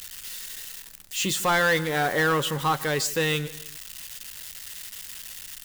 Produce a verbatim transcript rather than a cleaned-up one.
She's firing uh, arrows from Hawkeye's thing.